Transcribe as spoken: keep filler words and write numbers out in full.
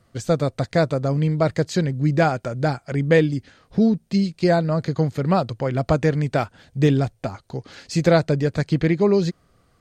è stata attaccata da un'imbarcazione guidata da ribelli Houthi che hanno anche confermato poi la paternità dell'attacco. Si tratta di attacchi pericolosi